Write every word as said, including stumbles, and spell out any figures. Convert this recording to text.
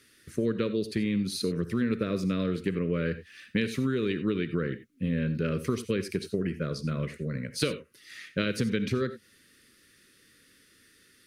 four doubles teams, over three hundred thousand dollars given away. I mean, it's really, really great. And uh, first place gets forty thousand dollars for winning it. So uh, it's in Ventura,